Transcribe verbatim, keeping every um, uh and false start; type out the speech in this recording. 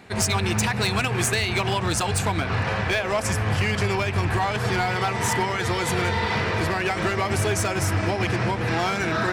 Focusing on your tackling, when it was there, you got a lot of results from it. Yeah, Ross is huge in the week on growth. You know, no matter what the score is, always looking at, because we're a young group, obviously, so just what we can, what we can learn and improve.